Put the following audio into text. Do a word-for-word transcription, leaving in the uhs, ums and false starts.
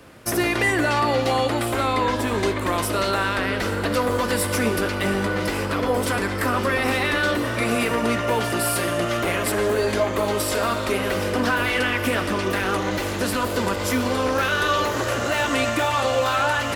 Stay below, overflow till we cross the line. I don't want this dream to end. I won't try to comprehend. You're here and we both listen. Answer with your ghost again. I'm high and I can't come down. There's nothing but you around. Let me go.